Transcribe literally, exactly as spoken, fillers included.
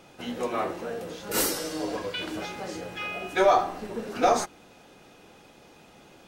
ビートのある声としてお届けいたします。ではラスト